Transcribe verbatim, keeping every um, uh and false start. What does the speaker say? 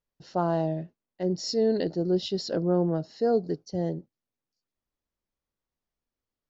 the fire, and soon a delicious aroma filled the tent.